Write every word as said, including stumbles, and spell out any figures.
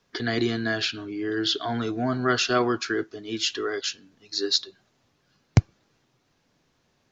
Canadian national years, only one rush-hour trip in each direction existed.